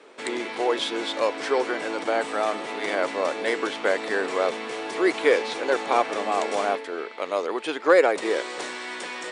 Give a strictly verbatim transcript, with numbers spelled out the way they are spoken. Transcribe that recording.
The voices of children in the background. We have uh, neighbors back here who have three kids, and they're popping them out one after another, which is a great idea.